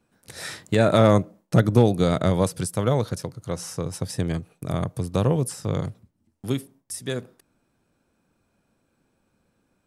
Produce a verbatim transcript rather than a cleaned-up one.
Я э, так долго вас представлял и хотел как раз со всеми э, поздороваться. Вы себя